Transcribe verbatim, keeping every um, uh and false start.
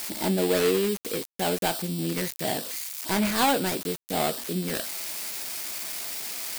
and the ways it shows up in leadership, and how it might just show up in your